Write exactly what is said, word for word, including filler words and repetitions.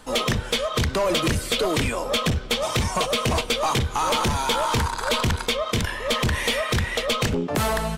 Dolby Studio.